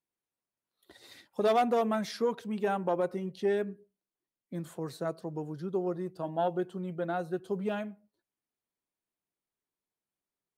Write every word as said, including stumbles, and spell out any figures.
خداوندا من شکر میگم بابت اینکه این فرصت رو به وجود آوردی تا ما بتونیم به نزد تو بیایم